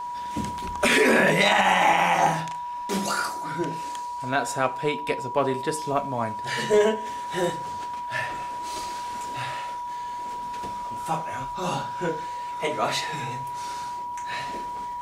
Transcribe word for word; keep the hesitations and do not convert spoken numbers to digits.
Yeah! And that's how Pete gets a body just like mine. Oh, fuck now. Oh, head rush.